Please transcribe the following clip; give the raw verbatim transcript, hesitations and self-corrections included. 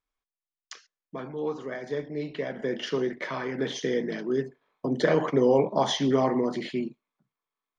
Mae modd rhedeg neu gerdded trwy'r cae yn y lle newydd, ond dewch nôl os yw'n ormod i chi.